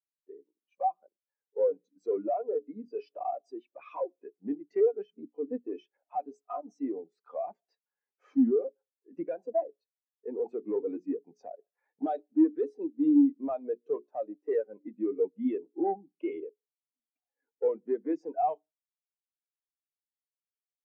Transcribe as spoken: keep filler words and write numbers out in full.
den Schwachen. Und solange dieser Staat sich behauptet, militärisch wie politisch, hat es Anziehungskraft für die ganze Welt in unserer globalisierten Zeit. Ich meine, wir wissen, wie man mit totalitären Ideologien umgeht. Und wir wissen auch,